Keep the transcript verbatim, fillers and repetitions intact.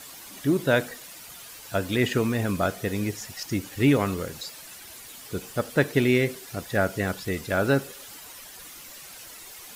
To तक। अगले show में हम बात करेंगे सिक्सटी थ्री ऑनवर्ड्स। तो तब तक के लिए अब चाहते हैं आपसे इजाज़त।